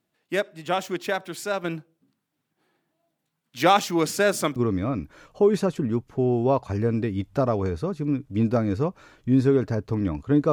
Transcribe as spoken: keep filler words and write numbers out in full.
Yep, Joshua chapter seven. Joshua says something. 그러면 허위사실 유포와 관련돼 있다라고 해서 지금 민주당에서 윤석열 대통령 그러니까